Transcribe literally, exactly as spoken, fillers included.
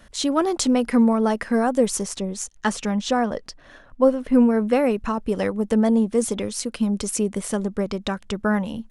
She wanted to make her more like her other sisters, Esther and Charlotte, both of whom were very popular with the many visitors who came to see the celebrated Doctor Burney.